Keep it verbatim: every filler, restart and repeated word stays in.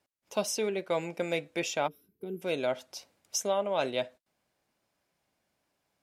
Tásúla gom go mbeidh Bisseach gan Mhoileart, Slán Bhaile.